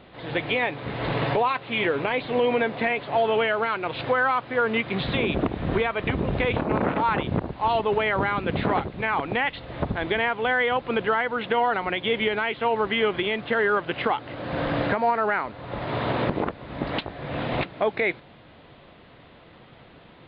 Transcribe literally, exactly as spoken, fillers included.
Again, block heater, nice aluminum tanks all the way around. Now square off here and you can see we have a duplication on the body all the way around the truck. Now next, I'm going to have Larry open the driver's door and I'm going to give you a nice overview of the interior of the truck. Come on around. Okay.